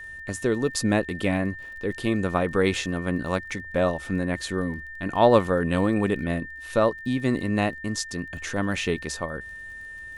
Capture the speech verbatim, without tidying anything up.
As their lips met again, there came the vibration of an electric bell from the next room, and Oliver, knowing what it meant, felt even in that instant a tremor shake his heart.